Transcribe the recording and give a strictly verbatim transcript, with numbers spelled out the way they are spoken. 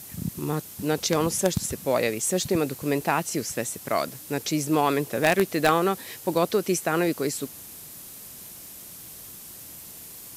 Ma, znači ono sve što se pojavi, sve što ima dokumentaciju, sve se proda. Znači iz momenta, verujte da ono, pogotovo ti stanovi koji su